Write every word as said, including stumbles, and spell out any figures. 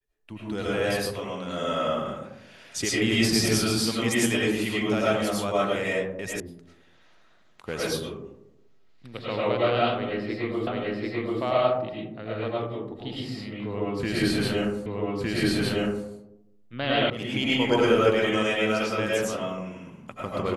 Tutto il resto non... Uh, si, si, si, si, si sono viste le difficoltà di una squadra che è... Questo. Questo stavo guardando che si sono fatti, aveva fatto pochissimi gol. Sì, sì, sì, sì, sì, sì, sì. Il minimo per rimanere nella salvezza a quanto pare